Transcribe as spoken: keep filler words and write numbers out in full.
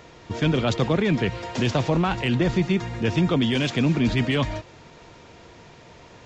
del gasto corriente. De esta forma, el déficit de cinco millones que en un principio